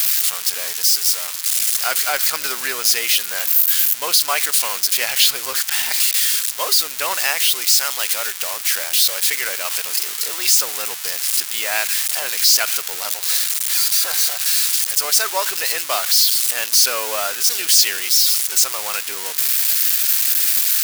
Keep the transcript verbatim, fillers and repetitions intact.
microphone today. This is, um, I've, I've come to the realization that most microphones, if you actually look back, most of them don't actually sound like utter dog trash, so I figured I'd up it at least a little bit to be at, at an acceptable level. And so I said, welcome to Inbox, and so uh, this is a new series. This time I want to do a little